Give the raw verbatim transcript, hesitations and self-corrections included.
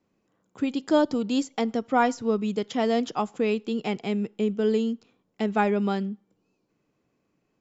critical to this enterprise will be the challenge of creating an enabling environment